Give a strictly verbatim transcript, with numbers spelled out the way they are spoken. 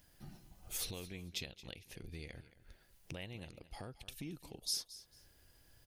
floating gently through the air, landing on the parked vehicles.